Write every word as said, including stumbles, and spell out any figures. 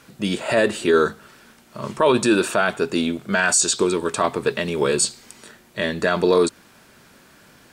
the head here, um, probably due to the fact that the mass just goes over top of it anyways. And down below is